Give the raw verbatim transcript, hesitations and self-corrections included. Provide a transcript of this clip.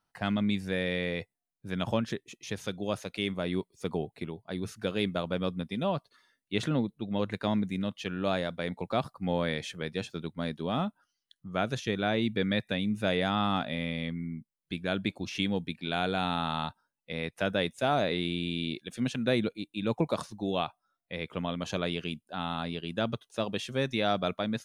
כמה מזה, זה נכון ש, שסגרו עסקים והיו, סגרו, כאילו, היו סגרים בהרבה מאוד מדינות, יש לנו דוגמאות לכמה מדינות שלא היה בהם כל כך, כמו שוודיה, שזו דוגמה ידועה, ואז השאלה היא באמת, האם זה היה אה, בגלל ביקושים או בגלל הצד ההיצע, היא, לפי מה שאני יודע, היא, היא, היא לא כל כך סגורה, אה, כלומר, למשל, היריד, הירידה בתוצר בשוודיה ב-אלפיים